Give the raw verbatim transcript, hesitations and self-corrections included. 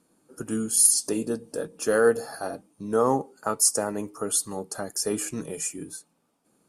Perdue stated that Jared had no outstanding personal taxation issues.